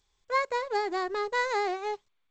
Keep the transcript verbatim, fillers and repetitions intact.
まだまだまだ